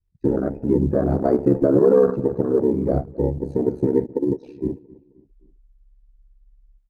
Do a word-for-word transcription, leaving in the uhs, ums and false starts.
Se una clientela vai te da loro, ti portano loro il gatto, che sono persone che conosci.